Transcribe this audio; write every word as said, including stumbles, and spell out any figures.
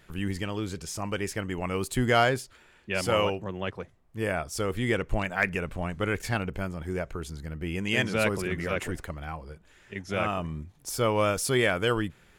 review. He's going to lose it to somebody. It's going to be one of those two guys. Yeah, so, more, more than likely. Yeah, so if you get a point, I'd get a point, but it kind of depends on who that person's going to be. In the end, exactly, it's always going to exactly. be our truth coming out with it. Exactly. Um, so, uh, so yeah, there we